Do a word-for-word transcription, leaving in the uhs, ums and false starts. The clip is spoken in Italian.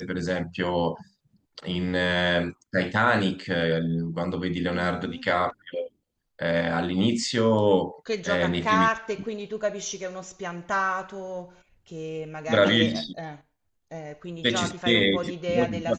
per esempio in eh, Titanic, eh, quando vedi Leonardo Mhm. DiCaprio, eh, all'inizio, Che gioca eh, a nei primi... carte e quindi tu capisci che è uno spiantato, che magari eh, Bravissimo. eh, quindi E già ci- ti fai un e po' ti- l'idea della